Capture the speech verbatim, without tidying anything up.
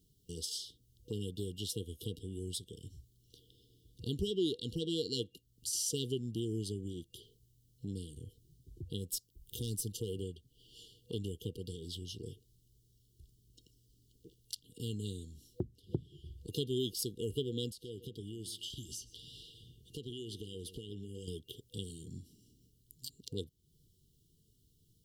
this than I did just like a couple years ago. I'm probably I'm probably at like seven beers a week now, and it's concentrated into a couple days usually. And um, a couple weeks or a couple months ago, a couple years, jeez, a couple years ago, it was probably more like um, like